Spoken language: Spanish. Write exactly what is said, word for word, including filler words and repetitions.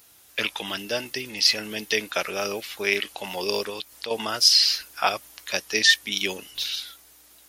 El comandante inicialmente encargado fue el comodoro Thomas A. Catesby Jones.